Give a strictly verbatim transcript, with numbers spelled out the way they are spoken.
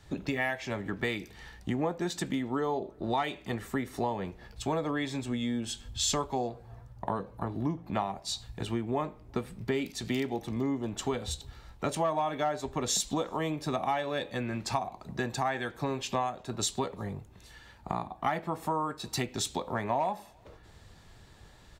the action of your bait. You want this to be real light and free-flowing. It's one of the reasons we use circle or, or loop knots, is we want the bait to be able to move and twist. That's why a lot of guys will put a split ring to the eyelet and then, then tie their clinch knot to the split ring. Uh, I prefer to take the split ring off,